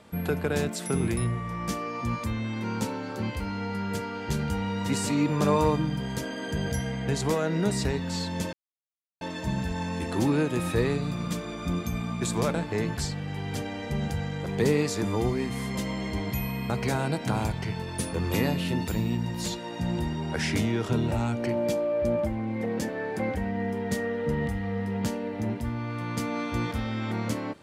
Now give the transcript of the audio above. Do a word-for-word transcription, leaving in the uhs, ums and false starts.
Der Grätz verliehen. Die sieben Raben, es waren nur sechs. Die gute Fee, es war der Hex. Der böse Wolf, ein kleiner Dackel. Der Märchenprinz, ein schierer Lakel.